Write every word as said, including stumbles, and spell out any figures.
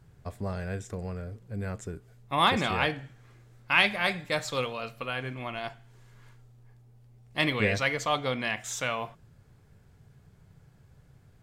offline. I just don't want to announce it. Oh, I know. I, I I guess what it was, but I didn't want to. Anyways, yeah. I guess I'll go next. So,